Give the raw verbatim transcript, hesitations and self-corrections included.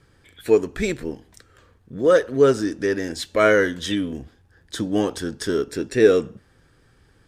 for the people, what was it that inspired you to want to to to tell